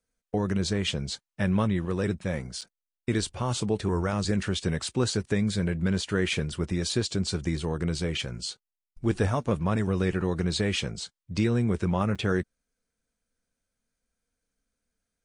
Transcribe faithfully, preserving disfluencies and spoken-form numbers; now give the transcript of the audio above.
organizations, and money-related things. It is possible to arouse interest in explicit things and administrations with the assistance of these organizations. With the help of money-related organizations, dealing with the monetary